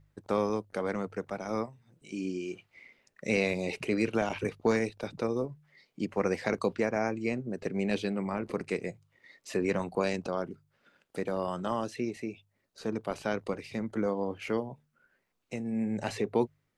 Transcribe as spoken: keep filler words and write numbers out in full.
todo que haberme preparado y eh, escribir las respuestas, todo, y por dejar copiar a alguien me termina yendo mal porque se dieron cuenta o algo. Pero no, sí, sí, suele pasar. Por ejemplo, yo en, hace poco